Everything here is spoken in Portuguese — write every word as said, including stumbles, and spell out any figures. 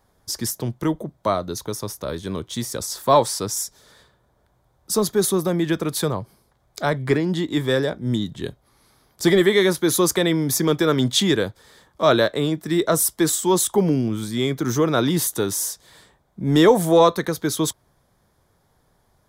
que estão preocupadas com essas tais de notícias falsas são as pessoas da mídia tradicional. A grande e velha mídia. Significa que as pessoas querem se manter na mentira? Olha, entre as pessoas comuns e entre os jornalistas, meu voto é que as pessoas